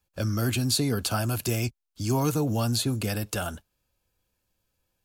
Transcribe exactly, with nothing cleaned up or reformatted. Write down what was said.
Emergency or time of day, you're the ones who get it done.